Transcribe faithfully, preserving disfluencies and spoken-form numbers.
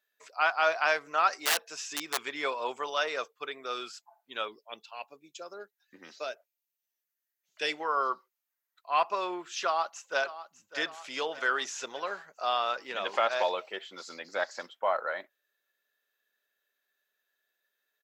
I, I I've not yet to see the video overlay of putting those, you know, on top of each other, mm-hmm. but they were Oppo shots that did feel very similar. Uh, you know, the fastball at, location is in the exact same spot, right?